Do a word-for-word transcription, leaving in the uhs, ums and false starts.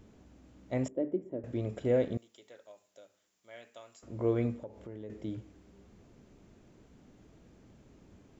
And statistics have been clear indicator of the marathon's growing popularity.